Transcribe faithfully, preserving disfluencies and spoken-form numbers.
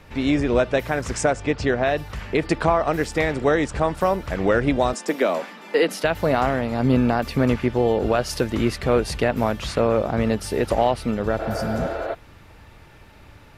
It'd be easy to let that kind of success get to your head if Dakar understands where he's come from and where he wants to go. It's definitely honoring. I mean, not too many people west of the East Coast get much, so I mean, it's it's awesome to represent.